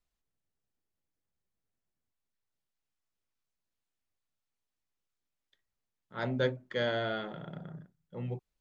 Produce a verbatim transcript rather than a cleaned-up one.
عندك آه، أم